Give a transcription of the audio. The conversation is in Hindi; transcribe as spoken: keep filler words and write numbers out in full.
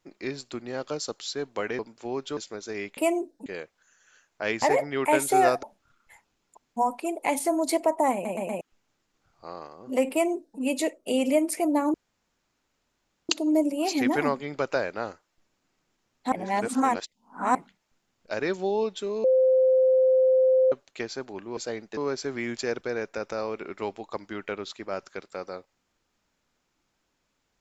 इस दुनिया का सबसे बड़े वो जो इसमें से एक लेकिन है। अरे आइजैक न्यूटन से ऐसे ज्यादा। हॉकिन ऐसे मुझे पता है, हाँ। लेकिन ये जो एलियंस के नाम तुमने लिए हैं ना। स्टीफन हॉकिंग पता है ना। हाँ इज स्मार्ट। हाँ। अरे वो जो, अब कैसे बोलूं, साइंटिस्ट तो ऐसे व्हील चेयर पे रहता था और रोबो कंप्यूटर उसकी बात करता था।